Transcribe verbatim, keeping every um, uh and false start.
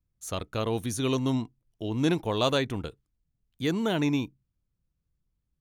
സർക്കാർ ഓഫീസുകളൊന്നും ഒന്നിനും കൊള്ളാതായിട്ടുണ്ട്. എന്നാണിനി